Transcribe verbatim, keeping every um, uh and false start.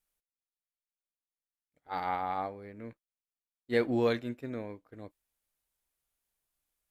Ah, bueno. ¿Y hubo alguien que no, que no?